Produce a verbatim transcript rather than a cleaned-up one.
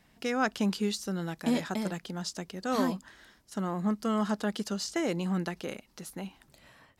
家は研究室の中で働きましたけど、はい、その本当の働きとして日本だけですね。